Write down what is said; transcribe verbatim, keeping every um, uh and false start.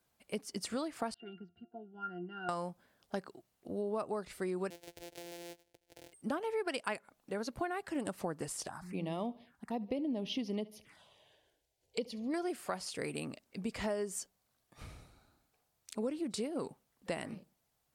it's it's really frustrating because people want to know, like, well, what worked for you? What? Not everybody. I there was a point I couldn't afford this stuff. You know, like I've been in those shoes, and it's it's really frustrating because what do you do then? Right.